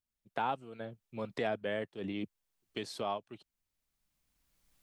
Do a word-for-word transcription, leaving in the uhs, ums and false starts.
rentável, né? Manter aberto ali o pessoal, porque